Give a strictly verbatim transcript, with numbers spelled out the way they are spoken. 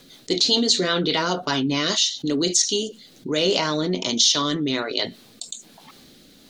The team is rounded out by Nash, Nowitzki, Ray Allen, and Shawn Marion.